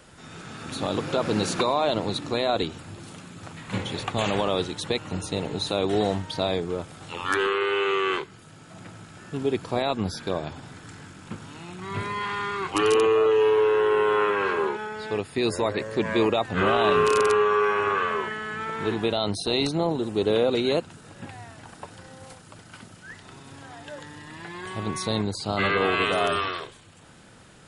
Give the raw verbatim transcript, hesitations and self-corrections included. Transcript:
So I looked up in the sky and it was cloudy, which is kind of what I was expecting, seeing it was so warm. So uh, a little bit of cloud in the sky. Sort of feels like it could build up and rain. A little bit unseasonal, a little bit early yet. Haven't seen the sun at all today.